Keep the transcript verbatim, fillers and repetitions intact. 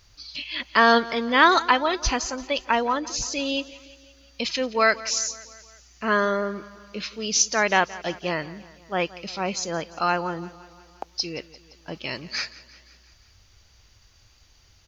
Um, and now I want to test something. I want to see if it works um, if we start up again. Like if I say like, oh, I want to do it again.